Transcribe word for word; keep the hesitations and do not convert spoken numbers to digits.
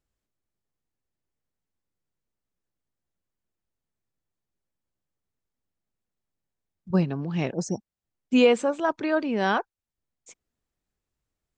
Bueno, mujer, o sea, si esa es la prioridad,